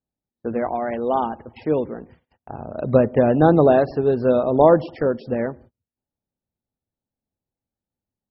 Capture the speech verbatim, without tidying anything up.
So there are a lot of children. Uh, but uh, nonetheless, it was a, a large church there.